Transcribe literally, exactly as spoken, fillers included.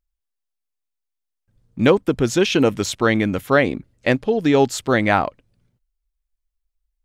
Note the position of the spring in the frame and pull the old spring out.